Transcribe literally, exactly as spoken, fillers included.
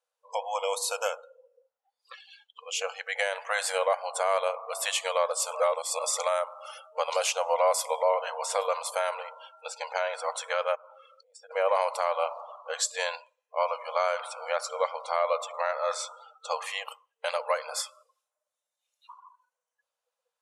القبول والسداد. Sheikh, he began praising Allah Ta'ala, was teaching Allah to send out salam when the Messenger of Allah Sallallahu Alaihi Wasallam, his family and his companions are together. He said, may Allah Ta'ala extend all of your lives, and we ask Allah Ta'ala to grant us tawfiq and uprightness.